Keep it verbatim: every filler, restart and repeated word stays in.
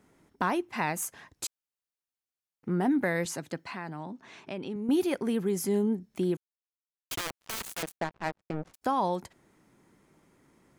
bypass members of the panel and immediately resume the process that has been stalled